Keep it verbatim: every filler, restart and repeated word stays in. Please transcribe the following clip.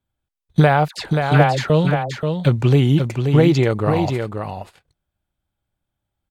left, left, lateral, lateral, oblique, oblique, radiograph, radiograph.